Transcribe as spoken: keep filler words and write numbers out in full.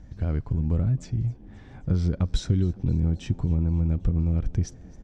Цікаві колаборації з абсолютно неочікуваними, напевно, артистами.